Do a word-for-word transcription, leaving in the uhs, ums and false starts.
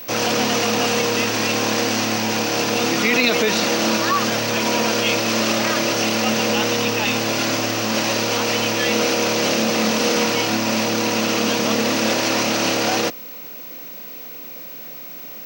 You're feeding a fish.